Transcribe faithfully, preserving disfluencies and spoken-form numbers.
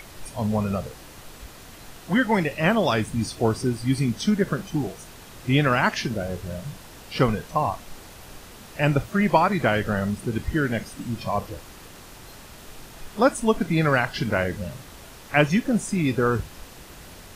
on one another. We're going to analyze these forces using two different tools, the interaction diagram, shown at top, and the free body diagrams that appear next to each object. Let's look at the interaction diagram. As you can see, there are